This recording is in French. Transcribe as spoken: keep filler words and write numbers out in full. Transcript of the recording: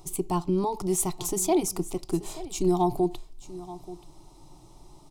C'est par manque de cercle social? Est-ce que peut-être que tu ne rencontres